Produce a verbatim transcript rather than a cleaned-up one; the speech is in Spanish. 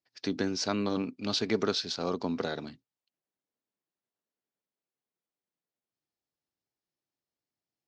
Estoy pensando, no sé qué procesador comprarme.